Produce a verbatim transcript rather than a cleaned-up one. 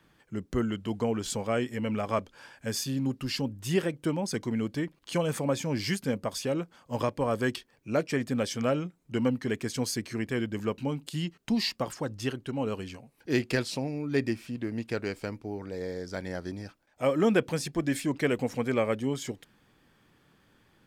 le Peul, le Dogon, le Songhai et même l'arabe. Ainsi, nous touchons directement ces communautés qui ont l'information juste et impartiale en rapport avec l'actualité nationale, de même que les questions sécuritaires et de développement qui touchent parfois directement leur région. Et quels sont les défis de Mika deux F M pour les années à venir ? Alors, l'un des principaux défis auxquels est confrontée la radio, surtout